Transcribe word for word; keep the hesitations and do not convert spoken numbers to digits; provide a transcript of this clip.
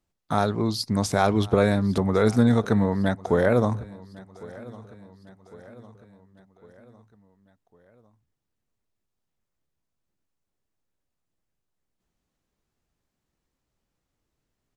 Albus, no sé, Albus Brian Dumbledore es lo único que me, me acuerdo.